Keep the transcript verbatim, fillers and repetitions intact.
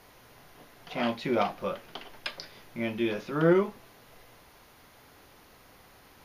channel two output. You're going to do it through